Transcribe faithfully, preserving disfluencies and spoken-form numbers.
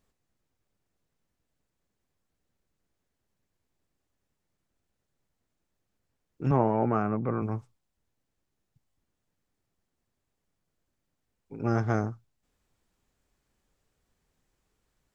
No, mano, pero no. Ajá.